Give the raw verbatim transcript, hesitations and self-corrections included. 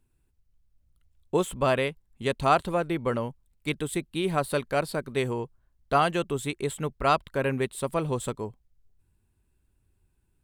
ਉਸ ਬਾਰੇ ਯਥਾਰਥਵਾਦੀ ਬਣੋ ਕਿ ਤੁਸੀਂ ਕੀ ਹਾਸਲ ਕਰ ਸਕਦੇ ਹੋ ਤਾਂ ਜੋ ਤੁਸੀਂ ਇਸ ਨੂੰ ਪ੍ਰਾਪਤ ਕਰਨ ਵਿੱਚ ਸਫ਼ਲ ਹੋ ਸਕੋ।